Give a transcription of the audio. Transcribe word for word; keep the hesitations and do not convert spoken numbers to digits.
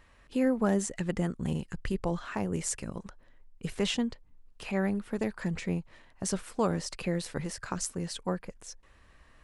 Here was evidently a people highly skilled, efficient, caring for their country as a florist cares for his costliest orchids.